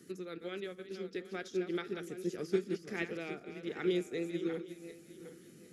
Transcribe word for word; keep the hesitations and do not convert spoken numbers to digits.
und so, dann wollen die auch wirklich mit dir quatschen. Die machen das jetzt nicht aus Höflichkeit oder wie die Amis irgendwie so